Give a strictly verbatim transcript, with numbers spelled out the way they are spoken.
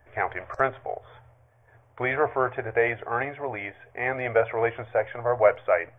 accounting principles. Please refer to today's earnings release and the Investor Relations section of our website